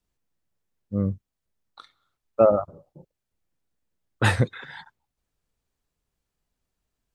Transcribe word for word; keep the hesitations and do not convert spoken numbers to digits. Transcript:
مم. ف-